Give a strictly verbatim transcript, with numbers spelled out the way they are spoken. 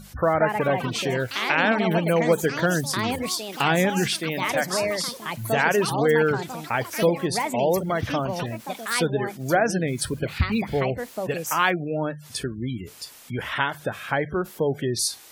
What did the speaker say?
product, product that I can share. I don't, I don't even know what their currency is. I understand Texas. I understand that Texas. Is that is where I focus all of my content so that it resonates with the people that I want to read it. You have to hyper-focus